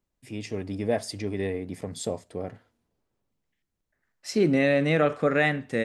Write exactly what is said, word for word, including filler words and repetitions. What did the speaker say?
feature di diversi giochi de- di From Software. Sì, ne, ne ero al corrente